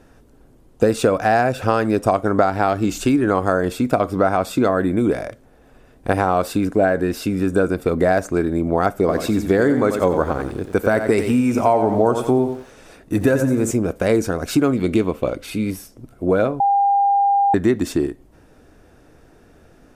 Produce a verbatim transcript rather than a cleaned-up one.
They show Ash Hanya talking about how he's cheated on her, and she talks about how she already knew that. And how she's glad that she just doesn't feel gaslit anymore. I feel like she's very much over Hanya. The fact that he's all remorseful, it doesn't even seem to faze her. Like, she don't even give a fuck. She's, well, it did the shit.